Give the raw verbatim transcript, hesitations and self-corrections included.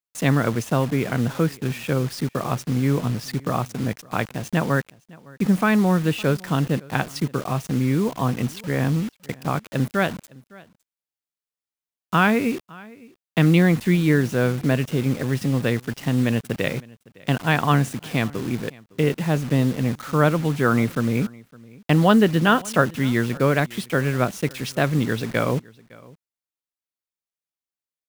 Samra Abu-Selby. I'm the host of the show Super Awesome You on the Super Awesome Mix Podcast Network. You can find more of the show's content at Super Awesome You on Instagram, TikTok, and Threads. I am nearing three years of meditating every single day for ten minutes a day, and I honestly can't believe it. It has been an incredible journey for me, and one that did not start three years ago. It actually started about six or seven years ago.